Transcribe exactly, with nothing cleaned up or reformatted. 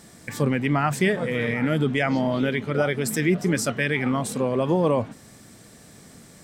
forme di mafie e noi dobbiamo, nel ricordare queste vittime, sapere che il nostro lavoro